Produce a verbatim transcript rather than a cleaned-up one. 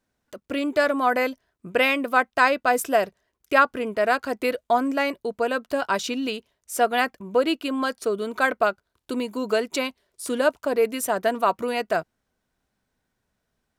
Printer model, brand वा type आयसल्यार त्या प्रिंटरा खातीर ऑनलायन उपलब्ध आशिल्ली सगळ्यांत बरी किंमत सोदून काडपाक तुमी गुगलचें सुलभ खरेदी साधन वापरूं येता.